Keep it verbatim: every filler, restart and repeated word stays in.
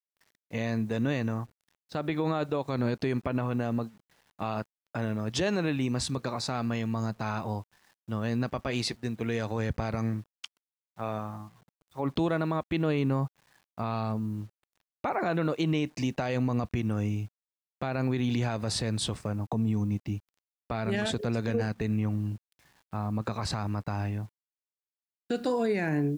And ano eh, no? Sabi ko nga, Doc, ano, ito yung panahon na mag, uh, ano, no, generally, mas magkakasama yung mga tao. No? And napapaisip din tuloy ako eh, parang, uh, sa kultura ng mga Pinoy, no? Um, parang ano, no, innately tayong mga Pinoy, parang we really have a sense of ano community. Parang yeah, gusto talaga natin yung uh, magkakasama tayo. Totoo yan.